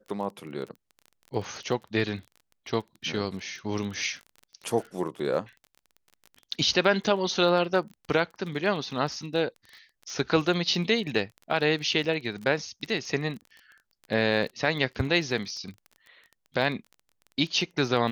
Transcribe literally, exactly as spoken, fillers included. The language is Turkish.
yaptığımı hatırlıyorum. Of çok derin. Çok şey Evet. olmuş, vurmuş. Çok vurdu ya. İşte ben tam o sıralarda bıraktım biliyor musun? Aslında sıkıldığım için değil de araya bir şeyler girdi. Ben bir de senin e, sen yakında izlemişsin. Ben ilk çıktığı zaman